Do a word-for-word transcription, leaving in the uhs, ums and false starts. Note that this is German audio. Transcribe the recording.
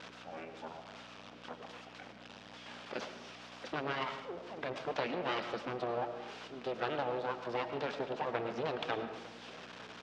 Das ist nochmal ein ganz guter Hinweis, dass man so die Wanderung so sehr unterschiedlich organisieren kann.